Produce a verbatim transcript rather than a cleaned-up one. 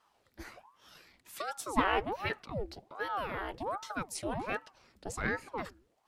viel zu sagen hat und ohne die Motivation hat, das auch nach